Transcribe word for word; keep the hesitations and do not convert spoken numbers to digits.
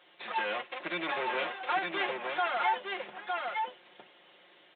진짜요? 그 정도로 넓어요? 그 정도로 넓어요?